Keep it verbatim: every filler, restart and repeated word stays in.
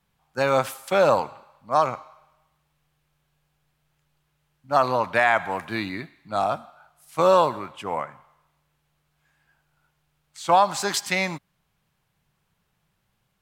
They were filled, not, not a little dab will do you, no, filled with joy. Psalm sixteen,